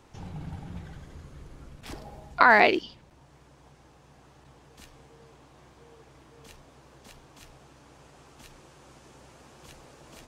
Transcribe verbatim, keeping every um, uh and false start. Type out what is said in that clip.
Alrighty.